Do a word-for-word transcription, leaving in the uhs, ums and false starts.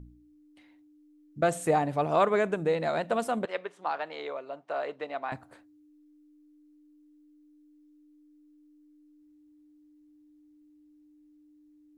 بس يعني فالحوار بجد مضايقني قوي. انت مثلا بتحب تسمع اغاني ايه، ولا انت ايه الدنيا معاك؟